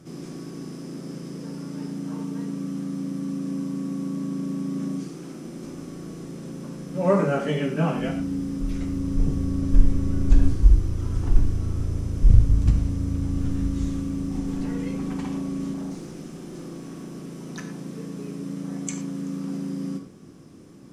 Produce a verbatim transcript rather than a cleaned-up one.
Not working, I can't get it down yet.